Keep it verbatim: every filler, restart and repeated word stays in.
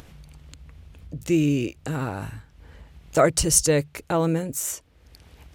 the uh, the artistic elements,